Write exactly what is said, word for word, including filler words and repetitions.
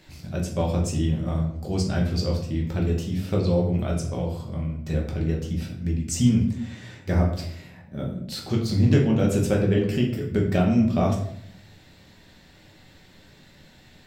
Als aber auch hat sie äh, großen Einfluss auf die Palliativversorgung als auch ähm, der Palliativmedizin gehabt. Äh, kurz zum Hintergrund, als der Zweite Weltkrieg begann, brach